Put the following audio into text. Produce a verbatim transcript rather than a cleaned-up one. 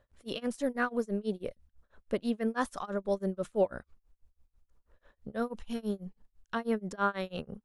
The answer now was immediate, but even less audible than before. No pain. I am dying.